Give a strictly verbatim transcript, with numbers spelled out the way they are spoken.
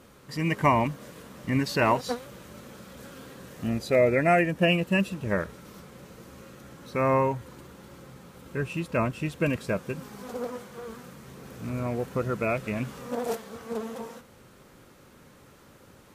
It's in the comb, in the cells, and so they're not even paying attention to her. So there she's done. She's been accepted. And we'll put her back in.